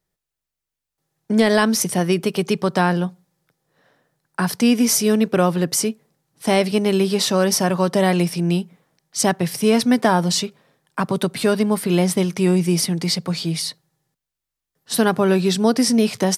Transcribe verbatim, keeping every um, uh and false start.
Μια λάμψη θα δείτε και τίποτα άλλο. Αυτή η δυσίωνη πρόβλεψη θα έβγαινε λίγες ώρες αργότερα αληθινή σε απευθείας μετάδοση από το πιο δημοφιλές δελτίο ειδήσεων της εποχής. Στον απολογισμό της νύχτας